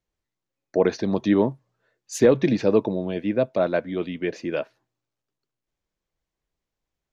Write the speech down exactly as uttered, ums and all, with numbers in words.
Por este motivo, se ha utilizado como medida para la biodiversidad.